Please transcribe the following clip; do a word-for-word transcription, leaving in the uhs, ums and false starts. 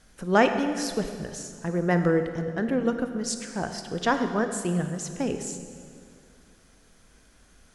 With lightning swiftness, I remembered an underlook of mistrust which I had once seen on his face.